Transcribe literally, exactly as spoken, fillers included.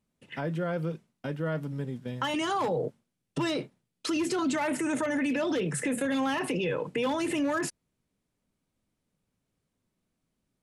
I drive a I drive a minivan. I know, but please don't drive through the front of any buildings because they're going to laugh at you. The only thing worse